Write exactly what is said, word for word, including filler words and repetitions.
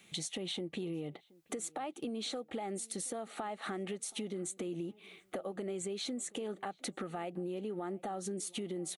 registration period. Despite initial plans to serve five hundred students daily, the organization scaled up to provide nearly one thousand students